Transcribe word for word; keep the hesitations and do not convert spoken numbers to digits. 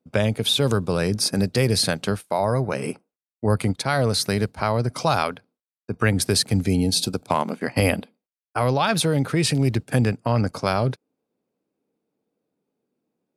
a bank of server blades in a data center far away, working tirelessly to power the cloud that brings this convenience to the palm of your hand. Our lives are increasingly dependent on the cloud.